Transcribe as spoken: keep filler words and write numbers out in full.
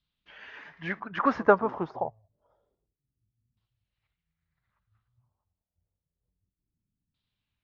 Du coup, du coup, c'était un peu frustrant.